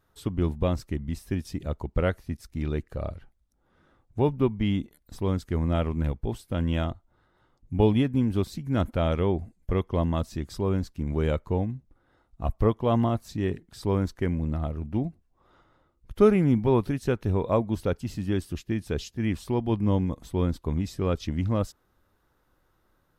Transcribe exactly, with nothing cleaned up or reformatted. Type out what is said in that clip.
Pôsobil v Banskej Bystrici ako praktický lekár. V období Slovenského národného povstania bol jedným zo signatárov proklamácie k slovenským vojakom a proklamácie k slovenskému národu, ktorými bolo tridsiateho augusta tisícdeväťstoštyridsaťštyri v Slobodnom slovenskom vysielači vyhlásené